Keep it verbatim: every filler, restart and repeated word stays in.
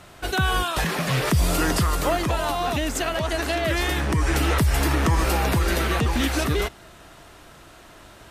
Oh, il va réussir à la cadrer.